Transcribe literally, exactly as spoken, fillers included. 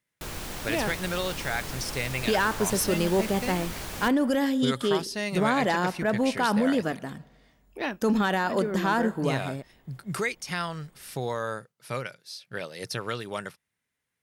But it's right in the middle of the tracks. I'm standing कि आप उसे सुनिए, वो कहता है, अनुग्रह ही के द्वारा प्रभु का अमूल्य वरदान, तुम्हारा उद्धार हुआ है. Great town for photos, really. It's a really wonderful